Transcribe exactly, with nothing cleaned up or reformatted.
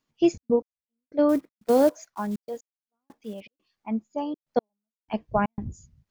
His books include works on just war theory and Saint Thomas Aquinas.